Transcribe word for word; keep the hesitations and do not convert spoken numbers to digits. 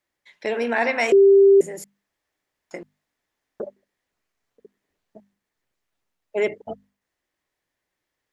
Pero mi madre me dice